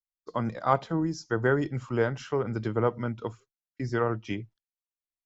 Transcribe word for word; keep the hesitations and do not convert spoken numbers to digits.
on arteries were very influential in the development of physiology.